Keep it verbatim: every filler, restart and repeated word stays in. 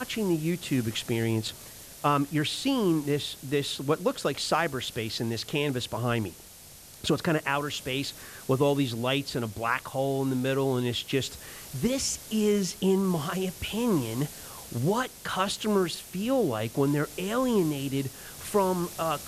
watching the YouTube experience, um, you're seeing this, this, what looks like cyberspace in this canvas behind me. So it's kind of outer space with all these lights and a black hole in the middle, and it's just, this is, in my opinion, what customers feel like when they're alienated from uh,